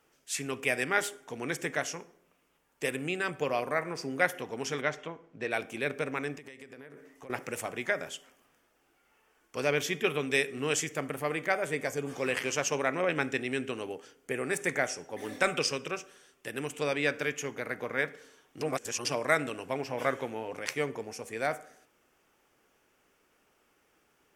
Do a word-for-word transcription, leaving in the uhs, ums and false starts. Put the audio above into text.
sino que además, como en este caso, terminan por ahorrarnos un gasto, como es el gasto del alquiler permanente que hay que tener con las prefabricadas. Puede haber sitios donde no existan prefabricadas y hay que hacer un colegio, esa obra nueva y mantenimiento nuevo. Pero en este caso, como en tantos otros, tenemos todavía trecho que recorrer, nos vamos ahorrando, nos vamos a ahorrar como región, como sociedad,